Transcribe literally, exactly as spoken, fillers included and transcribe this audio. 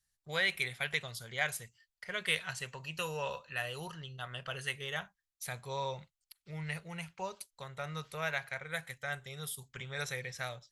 puede que le falte consolidarse. Creo que hace poquito hubo la de Hurlingham, me parece que era, sacó un, un spot contando todas las carreras que estaban teniendo sus primeros egresados.